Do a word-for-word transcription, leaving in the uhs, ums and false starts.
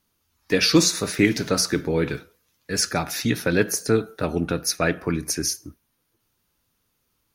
Der Schuss verfehlte das Gebäude, es gab vier Verletzte, darunter zwei Polizisten.